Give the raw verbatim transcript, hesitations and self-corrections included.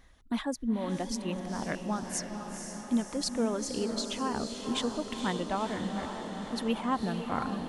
My husband will investigate the matter at once, and if this girl is Ada's child, we shall hope to find a daughter in her, as we have none of our own.